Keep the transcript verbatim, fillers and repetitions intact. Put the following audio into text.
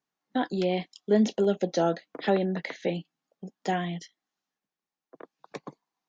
That year, Lynn's beloved dog, Harry McAfee, died.